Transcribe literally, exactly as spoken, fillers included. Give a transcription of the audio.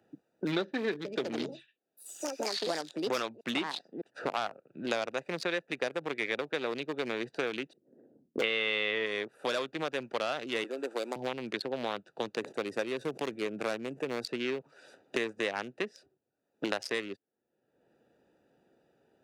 No sé si has visto Bleach. Bueno, Bleach. Bueno, Bleach ah, la verdad es que no sabría explicarte porque creo que lo único que me he visto de Bleach eh, fue la última temporada y ahí donde fue más o menos empiezo como a contextualizar y eso porque realmente no he seguido desde antes la serie.